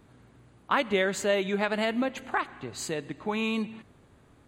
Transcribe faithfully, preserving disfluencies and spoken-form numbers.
I dare say you haven't had much practice, said the Queen.